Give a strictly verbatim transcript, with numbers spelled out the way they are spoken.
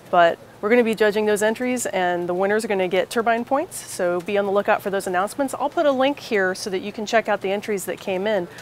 But we're going to be judging those entries, and the winners are going to get turbine points, so be on the lookout for those announcements. I'll put a link here so that you can check out the entries that came in.